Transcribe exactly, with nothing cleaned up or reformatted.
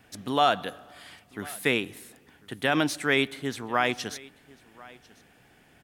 blood through faith to demonstrate his righteousness.